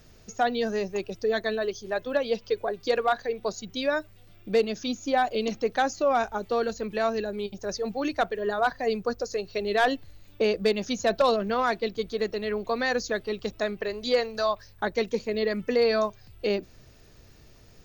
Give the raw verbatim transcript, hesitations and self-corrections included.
años desde que estoy acá en la legislatura, y es que cualquier baja impositiva beneficia en este caso a, a todos los empleados de la administración pública, pero la baja de impuestos en general eh, beneficia a todos, ¿no? Aquel que quiere tener un comercio, aquel que está emprendiendo, aquel que genera empleo. Eh,